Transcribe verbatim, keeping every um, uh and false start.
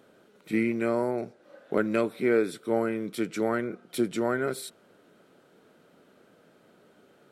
Do you know when Nokia is going to join to join us?